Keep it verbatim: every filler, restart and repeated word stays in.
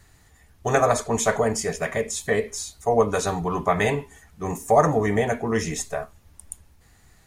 Una de les conseqüències d'aquests fets fou el desenvolupament d'un fort moviment ecologista.